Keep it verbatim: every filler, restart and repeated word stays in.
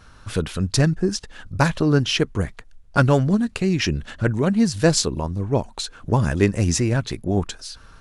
suffered from tempest, battle, and shipwreck, and on one occasion had run his vessel on the rocks while in Asiatic waters.